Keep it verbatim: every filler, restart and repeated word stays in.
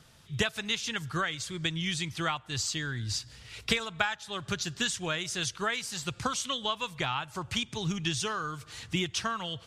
definition of grace we've been using throughout this series. Caleb Batchelor puts it this way. He says, grace is the personal love of God for people who deserve the eternal